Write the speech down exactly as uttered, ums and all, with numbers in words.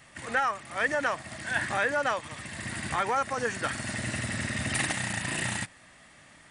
Não, ainda não. Ainda não. Agora pode ajudar.